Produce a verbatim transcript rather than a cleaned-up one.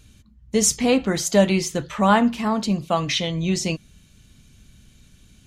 This paper studies the prime counting function using